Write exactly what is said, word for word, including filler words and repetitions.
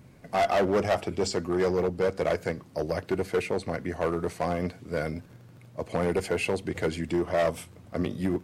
I, I would have to disagree a little bit that I think elected officials might be harder to find than appointed officials, because you do have, I mean, you